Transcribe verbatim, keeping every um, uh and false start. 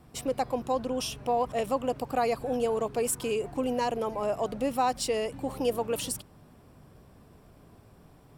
Myśmy taką podróż po, w ogóle po krajach Unii Europejskiej kulinarną odbywać, kuchnie w ogóle wszystkie.